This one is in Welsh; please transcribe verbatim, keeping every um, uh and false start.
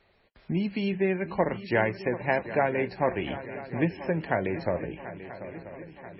Ni fydd ei recordiau sydd heb gael eu torri, fyth yn cael eu torri.